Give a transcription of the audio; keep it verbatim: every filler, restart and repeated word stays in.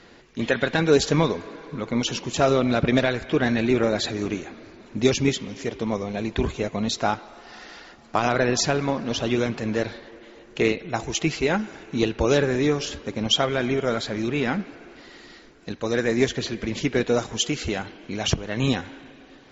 Interpretando de este modo lo que hemos escuchado en la primera lectura en el libro de la sabiduría, Dios mismo, en cierto modo, en la liturgia, con esta palabra del Salmo, nos ayuda a entender que la justicia y el poder de Dios, de que nos habla el libro de la sabiduría, el poder de Dios que es el principio de toda justicia y la soberanía